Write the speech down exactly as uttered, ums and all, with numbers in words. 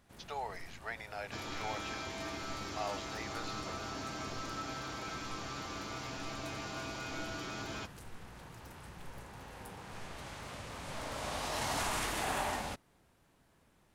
Stories, rainy night in Georgia. Miles Davis.